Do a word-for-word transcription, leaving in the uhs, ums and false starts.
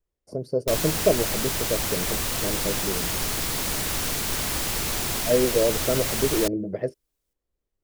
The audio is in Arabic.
مسلسل عشان انت ما بتحبوش كشخص، يعني ما بتحبش تسمع له خالص ليه يعني؟ ايوه، بس انا ما بحبوش يعني، بحس